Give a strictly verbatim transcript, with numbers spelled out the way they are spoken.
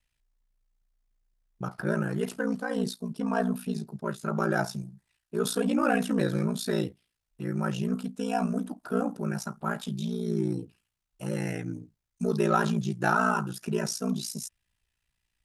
Bacana. Eu ia te perguntar isso, com o que mais o físico pode trabalhar, assim? Eu sou ignorante mesmo, eu não sei. Eu imagino que tenha muito campo nessa parte de eh, modelagem de dados, criação de